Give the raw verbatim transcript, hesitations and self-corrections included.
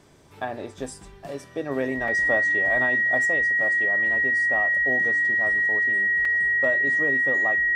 And it's just, it's been a really nice first year. And I, I say it's the first year, I mean, I did start August two thousand fourteen, but it's really felt like